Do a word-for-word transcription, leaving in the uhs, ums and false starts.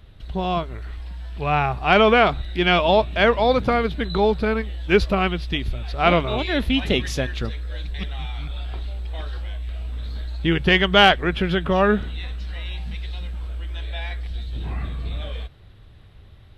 Plonker. Wow. I don't know. You know, all all the time it's been goaltending. This time it's defense. I don't know. I wonder if he takes Centrum. He would take him back. Richards and Carter.